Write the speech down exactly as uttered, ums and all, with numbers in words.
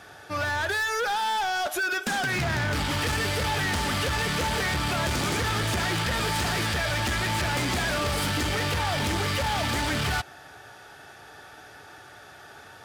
Let it roll to the very end. We're gonna get it, we're gonna get it, but we'll never change, never change, never gonna change at all. So here we go, here we go, here we go.